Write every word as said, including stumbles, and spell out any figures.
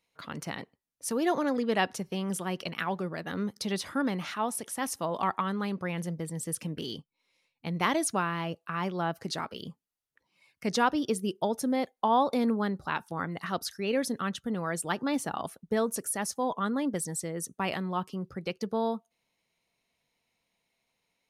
content. So we don't want to leave it up to things like an algorithm to determine how successful our online brands and businesses can be. And that is why I love Kajabi. Kajabi is the ultimate all-in-one platform that helps creators and entrepreneurs like myself build successful online businesses by unlocking predictable,